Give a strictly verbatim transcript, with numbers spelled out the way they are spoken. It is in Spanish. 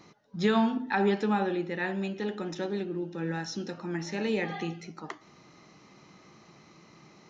John había tomado literalmente el control del grupo en los asuntos comerciales y artísticos.